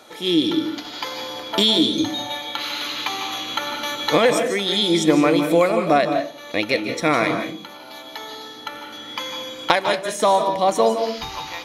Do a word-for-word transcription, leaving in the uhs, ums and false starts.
P. E. Well, that's three E's, no money for them, but I get the time. I'd like to solve the puzzle.